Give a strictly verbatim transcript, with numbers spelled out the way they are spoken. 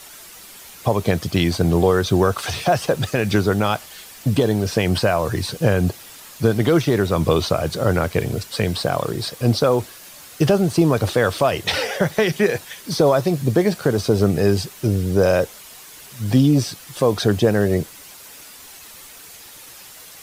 public entities and the lawyers who work for the asset managers are not getting the same salaries. And the negotiators on both sides are not getting the same salaries. And so it doesn't seem like a fair fight, right? So I think the biggest criticism is that these folks are generating